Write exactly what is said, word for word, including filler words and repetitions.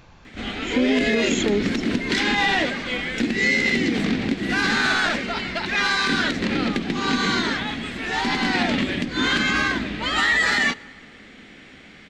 Фильм плюс шесть.